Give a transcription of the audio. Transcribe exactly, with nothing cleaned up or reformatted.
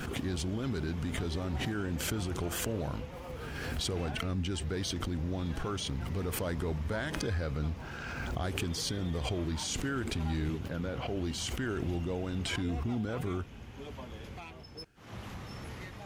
is limited because I'm here in physical form. So I'm just basically one person. But if I go back to heaven, I can send the Holy Spirit to you, and that Holy Spirit will go into whomever